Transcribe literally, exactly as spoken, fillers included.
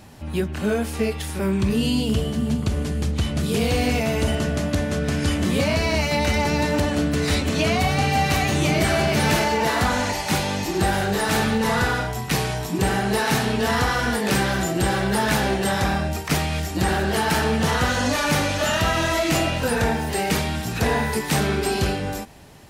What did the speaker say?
You're perfect for me. Yeah.